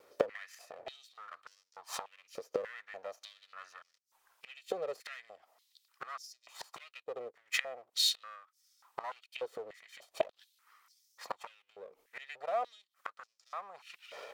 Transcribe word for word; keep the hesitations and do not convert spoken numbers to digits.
по массе вещи, которые с астероида доставлены на Землю. Величина расстояния. Масса вещества, которое мы получаем с малых тел Солнечной системы. Сначала было миллиграммы, потом граммы.